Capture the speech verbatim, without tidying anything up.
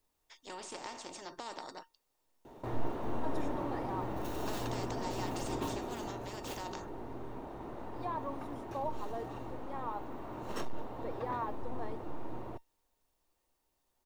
有写安全性的报道的。那就是东南亚。嗯，对，东南亚，之前你提过了吗？没有提到吧？亚洲就是包含了东亚、北亚、东南。